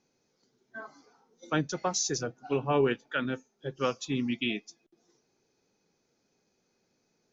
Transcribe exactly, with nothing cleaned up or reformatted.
Faint o basys a gwblhawyd gan y pedwar tîm i gyd?